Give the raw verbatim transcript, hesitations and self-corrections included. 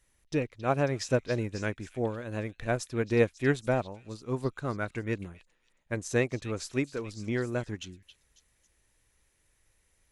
Dick, not having slept any the night before, and having passed through a day of fierce battle, was overcome after midnight, and sank into a sleep that was mere lethargy.